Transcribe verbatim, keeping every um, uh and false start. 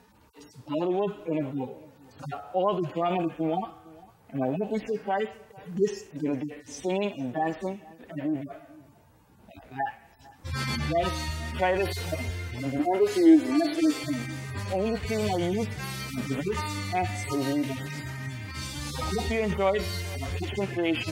It's Bollywood in a book. It's got all the drama that you want, and I won't be surprised if this is going to get singing and dancing to everybody. Like that. Guys, try this pen. And remember to use Neptune pen. The only thing I use is this and the reading. I hope you enjoyed my kitchen creation.